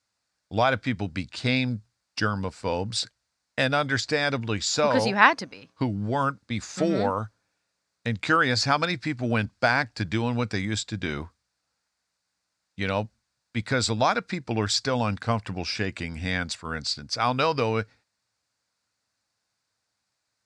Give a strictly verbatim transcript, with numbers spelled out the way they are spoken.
A lot of people became germaphobes, and understandably so. Because you had to be. Who weren't before. Mm-hmm. And curious, how many people went back to doing what they used to do? You know, because a lot of people are still uncomfortable shaking hands, for instance. I'll know, though,